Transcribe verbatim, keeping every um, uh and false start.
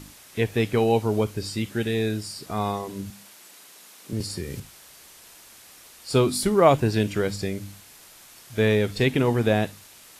if they go over what the secret is. Um, let me see. So Suroth is interesting. They have taken over that